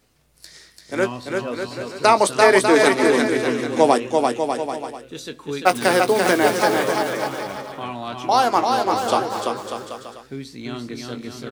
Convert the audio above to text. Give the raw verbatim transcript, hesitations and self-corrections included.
Ja nyt, no, ja nyt, nyt, nyt. Tämä on musta erityisen kova, kova, kova, kova. Jätkä he tunteneet maailman, maailman.